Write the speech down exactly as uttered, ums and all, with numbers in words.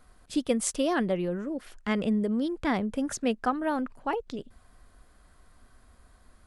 He can stay under your roof, and in the meantime, things may come round quietly.